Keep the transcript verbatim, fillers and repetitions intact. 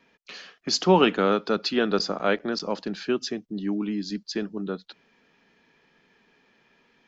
Historiker datieren das Ereignis auf den vierzehnten Juli siebzehnhundert.